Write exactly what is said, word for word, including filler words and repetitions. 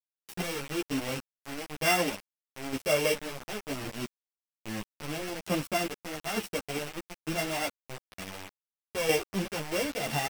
So, the way that happens